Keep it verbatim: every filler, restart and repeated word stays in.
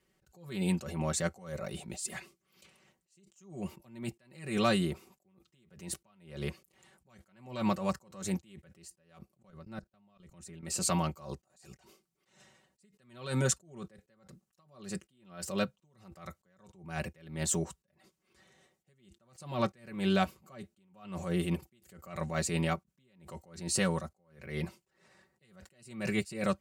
kovin intohimoisia koira-ihmisiä. Shih Tzu on nimittäin eri laji kuin Tiibetin spanieli, vaikka ne molemmat ovat kotoisin Tiibetistä ja voivat näyttää maallikon silmissä samankaltaisilta. Sitten minä olen myös kuullut, etteivät tavalliset kiinalaiset ole turhan tarkkoja rotumääritelmien suhteen. He viittavat samalla termillä kaikkiin vanhoihin, pitkäkarvaisiin ja pienikokoisiin seurakoiriin, eivätkä esimerkiksi erottele